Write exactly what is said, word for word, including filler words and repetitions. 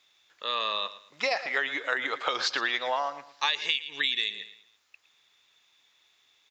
Uh, yeah, are you are you opposed to reading along? I hate reading.